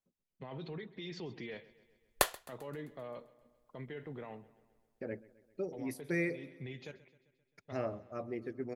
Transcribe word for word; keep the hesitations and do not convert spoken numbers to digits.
वहां पे थोड़ी पीस होती है according compare to ground. Correct. तो और वहां इस पे पे थोड़ा ने, नेचर। हाँ हाँ, आप नेचर के